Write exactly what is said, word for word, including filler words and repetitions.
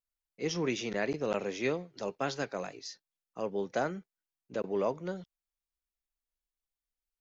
És originari de la regió del Pas de Calais, al voltant de Boulogne.